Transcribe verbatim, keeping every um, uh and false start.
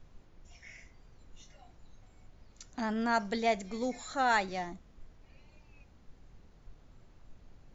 она блядь глухая